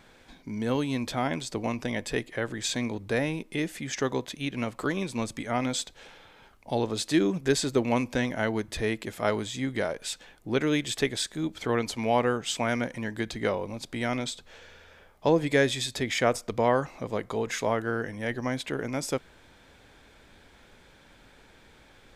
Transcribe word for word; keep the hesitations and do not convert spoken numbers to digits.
million times. The one thing I take every single day. If you struggle to eat enough greens, and let's be honest, all of us do, this is the one thing I would take if I was you guys. Literally just take a scoop, throw it in some water, slam it, and you're good to go. And let's be honest, all of you guys used to take shots at the bar of like Goldschlager and Jägermeister, and that stuff